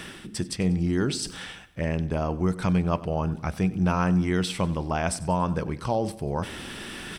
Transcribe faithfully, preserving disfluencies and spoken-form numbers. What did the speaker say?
to ten years. And uh, we're coming up on, I think, nine years from the last bond that we called for.